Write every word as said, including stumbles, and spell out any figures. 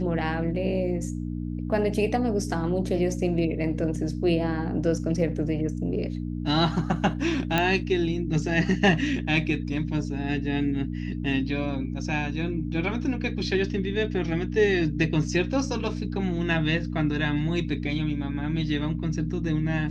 memorables. Cuando chiquita me gustaba mucho Justin Bieber, entonces fui a dos conciertos de Justin Bieber. Ah, ay, qué lindo, o sea, ay, qué tiempo, o sea, yo, no- eh, yo, o sea, yo, yo realmente nunca escuché a Justin Bieber, pero realmente de conciertos solo fui como una vez cuando era muy pequeño. Mi mamá me llevó a un concierto de una